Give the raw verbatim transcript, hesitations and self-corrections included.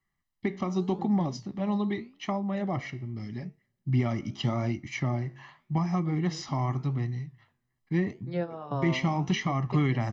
Pek fazla dokunmazdı. Ben onu bir çalmaya başladım böyle. Bir ay, iki ay, üç ay. Baya böyle sardı beni. Ve Ya beş altı şarkı öğrendim.